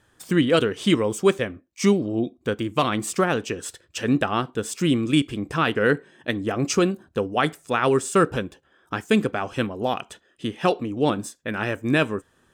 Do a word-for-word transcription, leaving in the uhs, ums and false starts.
Three other heroes with him, Zhu Wu, the divine strategist, Chen Da, the stream-leaping tiger, and Yang Chun, the white flower serpent. I think about him a lot. He helped me once, and I have never...